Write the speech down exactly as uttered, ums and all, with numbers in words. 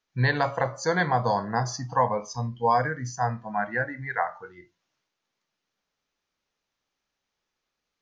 Nella frazione Madonna si trova il santuario di Santa Maria dei Miracoli.